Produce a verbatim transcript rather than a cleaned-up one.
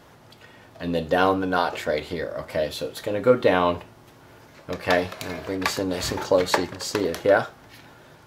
and then down the notch right here. Okay, so it's going to go down. Okay, I'm going to bring this in nice and close so you can see it, yeah?